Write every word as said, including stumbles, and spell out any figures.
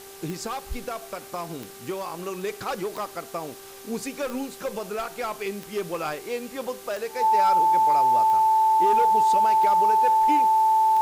हिसाब किताब करता हूं, जो हम लोग लेखा जोखा करता हूं, उसी के रूल्स को बदला के आप एनपीए बोला है। एनपीए बहुत पहले का ही तैयार होकर पड़ा हुआ था। ये लोग उस समय क्या बोले थे, फिर